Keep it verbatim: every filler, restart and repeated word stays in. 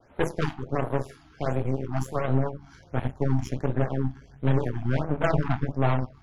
تثبت بتوظف هذه المصنع انه راح يكون بشكل دائم مليء بالماء، وبعدها راح يطلع